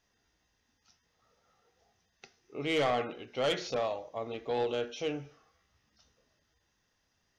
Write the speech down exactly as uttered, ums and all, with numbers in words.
Leon Draisaitl on the gold etching.